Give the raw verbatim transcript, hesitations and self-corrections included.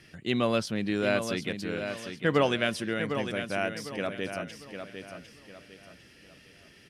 Email us when we do that, Email so you get to that. So you hear about all the events we're doing, things like that. Get updates on. Get updates on.